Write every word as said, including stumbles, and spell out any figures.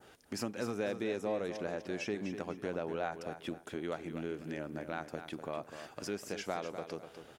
Viszont ez az é bé, ez arra is lehetőség, mint ahogy például láthatjuk Joachim Löwnél, meg láthatjuk a, az összes válogatott